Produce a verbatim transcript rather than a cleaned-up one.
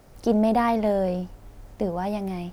กินไม่ได้เลยหรือว่ายังไง